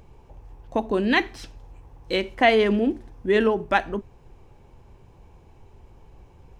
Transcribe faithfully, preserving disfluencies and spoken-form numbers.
koko natti e kaye mum welo baɗɗo